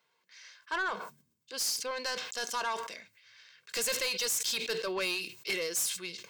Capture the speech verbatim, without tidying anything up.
I don't know. Just throwing that, that thought out there. Because if they just keep it the way it is, we